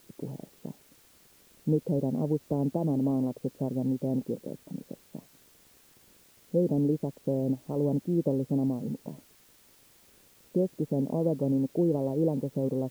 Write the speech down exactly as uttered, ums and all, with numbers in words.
puheessa. Nyt heidän avustaan tämän Maanlapset-sarjan niteen kirjoittamisessa. Heidän lisäkseen haluan kiitollisena mainita Keskisen Oregonin kuivalla ylänkeseudulla